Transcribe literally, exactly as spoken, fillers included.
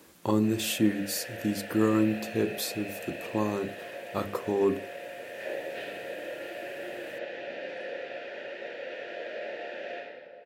On the shoots, these growing tips of the plant are called